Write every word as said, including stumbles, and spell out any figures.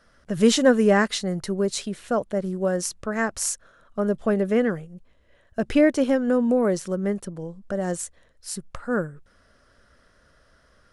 The vision of the action into which he felt that he was, perhaps, on the point of entering, appeared to him no more as lamentable, but as superb.